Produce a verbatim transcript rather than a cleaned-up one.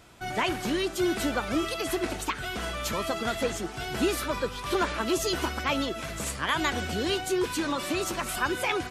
だいじゅういち宇宙が本気で攻めてきた。超速の戦士ディスポとヒットの激しい戦いにさらなるじゅういち宇宙の戦士が参戦。